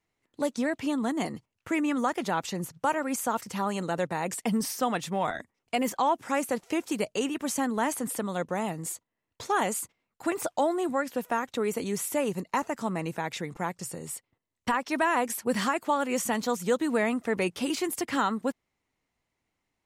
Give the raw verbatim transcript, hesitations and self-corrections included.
Like European linen, premium luggage options, buttery soft Italian leather bags, and so much more. And is all priced at fifty to eighty percent less than similar brands. Plus, Quince only works with factories that use safe and ethical manufacturing practices. Pack your bags with high-quality essentials you'll be wearing for vacations to come with